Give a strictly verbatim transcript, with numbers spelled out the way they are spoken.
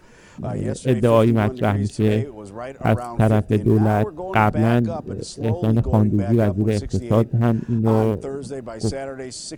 ادعایی مطرح میشه از طرف دولت. قبلا احسان خاندوزی وزیر اقتصاد هم این رو